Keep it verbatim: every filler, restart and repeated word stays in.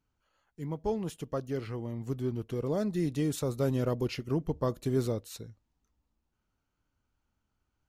И мы полностью поддерживаем выдвинутую Ирландией идею создания рабочей группы по активизации.